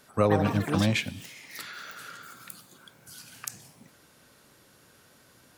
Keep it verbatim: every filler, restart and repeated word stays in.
relevant, relevant information. information.